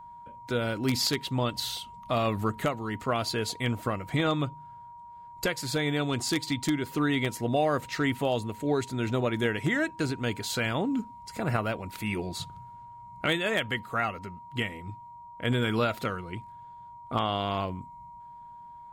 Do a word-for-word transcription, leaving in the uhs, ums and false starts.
Uh, at least six months of recovery process in front of him. Texas A and M wins sixty-two to three against Lamar. If a tree falls in the forest and there's nobody there to hear it, does it make a sound? It's kind of how that one feels. I mean, they had a big crowd at the game, and then they left early. Um,